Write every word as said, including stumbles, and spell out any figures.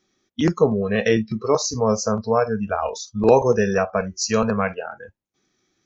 Il comune è il più prossimo al santuario di Laus, luogo delle apparizione mariane.